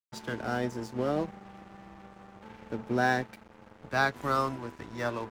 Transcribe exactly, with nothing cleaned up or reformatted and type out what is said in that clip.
mustard eyes as well. The black background with the yellow